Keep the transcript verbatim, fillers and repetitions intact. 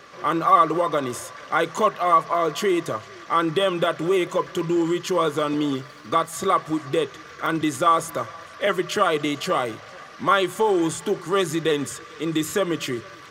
and all wagonists. I cut off all traitor, and them that wake up to do rituals on me got slapped with death and disaster. Every try they try. My foes took residence in the cemetery,